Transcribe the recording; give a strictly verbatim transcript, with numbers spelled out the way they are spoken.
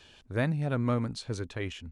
Then he had a moment's hesitation.